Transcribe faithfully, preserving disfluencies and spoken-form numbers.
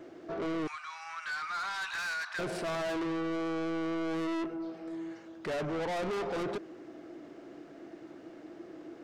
تقولون ما لا تفعلون كبر مقتا